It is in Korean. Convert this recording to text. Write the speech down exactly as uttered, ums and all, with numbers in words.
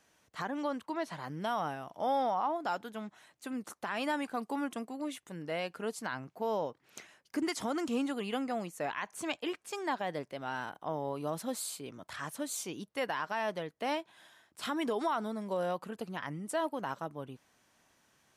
다른 건 꿈에 잘 안 나와요. 어, 아우, 나도 좀, 좀 다이나믹한 꿈을 좀 꾸고 싶은데, 그렇진 않고, 근데 저는 개인적으로 이런 경우 있어요. 아침에 일찍 나가야 될 때 막, 어, 여섯 시, 뭐, 다섯 시, 이때 나가야 될 때, 잠이 너무 안 오는 거예요. 그럴 때 그냥 안 자고 나가버리고.